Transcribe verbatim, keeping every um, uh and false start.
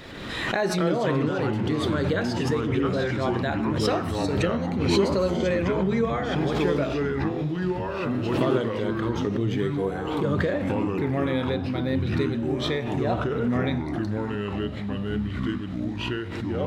As you know, I do not introduce my guests because they can do a better job at that than myself. So, gentlemen, can you please tell everybody at home who you are and what you're about? I'll let uh, Councillor Boucher go ahead. Okay. Good morning, Edlin. My name is David Boucher. Yeah. Good morning. Good morning, Edlin. My name is David Boucher. Yeah.